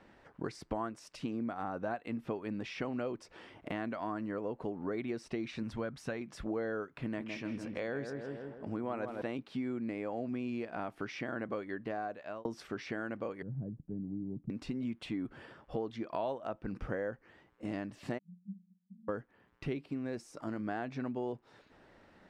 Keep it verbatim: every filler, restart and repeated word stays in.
response team. Uh, that info in the show notes and on your local radio stations' websites where Connections, Connections airs. airs. And we want to thank you, Naomi, uh, for sharing about your dad, Els, for sharing about your husband. We will continue to hold you all up in prayer, and thank you for taking this unimaginable